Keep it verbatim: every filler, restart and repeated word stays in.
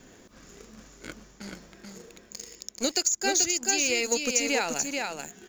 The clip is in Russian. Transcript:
Ну так скажи, ну, так скажи где, где я его потеряла? Я его потеряла?